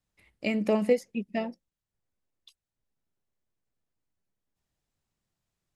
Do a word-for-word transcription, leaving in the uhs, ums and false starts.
Entonces, quizás,